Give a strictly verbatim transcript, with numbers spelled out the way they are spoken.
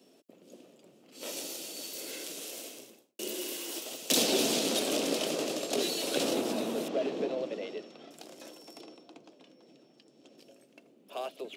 Threat has been eliminated. Hostiles